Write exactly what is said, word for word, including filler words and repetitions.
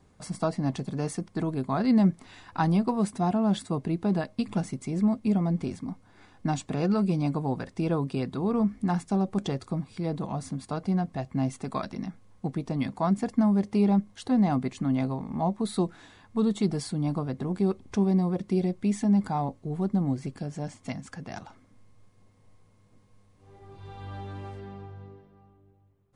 osamsto četrdeset druge. godine, a njegovo stvaralaštvo pripada i klasicizmu i romantizmu. Naš predlog je njegova uvertira u G-duru, nastala početkom hiljadu osamsto petnaeste. godine. U pitanju je koncertna uvertira, što je neobično u njegovom opusu, budući da su njegove druge čuvene uvertire pisane kao uvodna muzika za scenska dela.